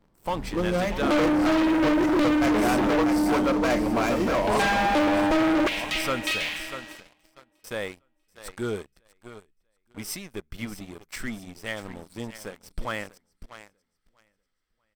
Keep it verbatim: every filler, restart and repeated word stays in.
function as it does. Sunset. Say, it's good. We see the beauty of trees, animals, insects, plants.